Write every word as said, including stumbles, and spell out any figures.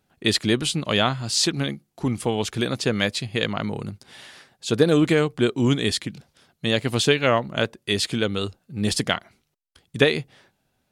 Eskil Ebbesen og jeg har simpelthen kunnet få vores kalender til at matche her i maj måned. Så denne udgave bliver uden Eskil. Men jeg kan forsikre jer om, at Eskil er med næste gang. I dag